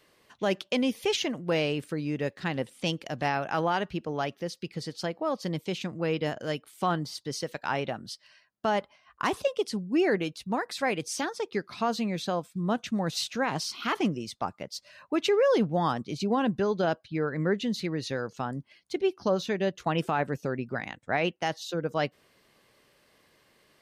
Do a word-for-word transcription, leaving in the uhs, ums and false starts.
Like an efficient way for you to kind of think about, a lot of people like this because it's like, well, it's an efficient way to like fund specific items. But I think it's weird. It's Mark's right. It sounds like you're causing yourself much more stress having these buckets. What you really want is you want to build up your emergency reserve fund to be closer to twenty-five or thirty grand, right? That's sort of like